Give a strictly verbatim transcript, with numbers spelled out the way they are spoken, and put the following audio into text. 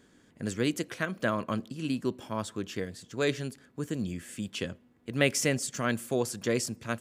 and is ready to clamp down on illegal password sharing situations with a new feature. It makes sense to try and force adjacent platforms